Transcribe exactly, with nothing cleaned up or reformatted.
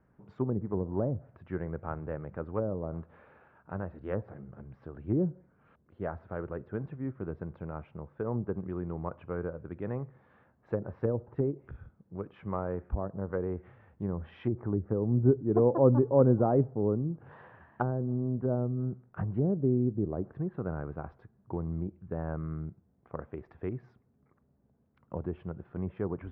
so many people have left during the pandemic as well. And and I said, yes, I'm I'm still here. He asked if I would like to interview for this international film. Didn't really know much about it at the beginning. Sent a self-tape, which my partner very, you know, shakily filmed, you know, on the on his iPhone. And um, and yeah, they, they liked me. So then I was asked to go and meet them for a face-to-face audition at the Phoenicia, which was